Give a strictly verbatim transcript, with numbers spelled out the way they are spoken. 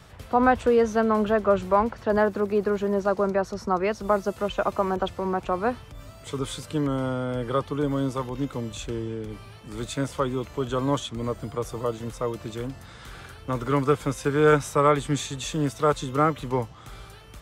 Po meczu jest ze mną Grzegorz Bąk, trener drugiej drużyny Zagłębia Sosnowiec. Bardzo proszę o komentarz pomeczowy. Przede wszystkim e, gratuluję moim zawodnikom dzisiaj zwycięstwa i odpowiedzialności, bo nad tym pracowaliśmy cały tydzień. Nad grą w defensywie staraliśmy się dzisiaj nie stracić bramki, bo